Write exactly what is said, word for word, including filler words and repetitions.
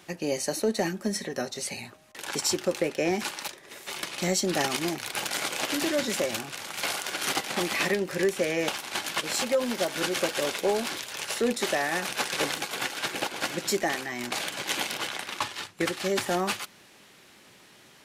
여기에서 소주 한 큰술을 넣어주세요. 지퍼백에 이렇게 하신 다음에 흔들어 주세요. 그럼 다른 그릇에 식용유가 묻을 것도 없고 소주가 묻지도 않아요. 이렇게 해서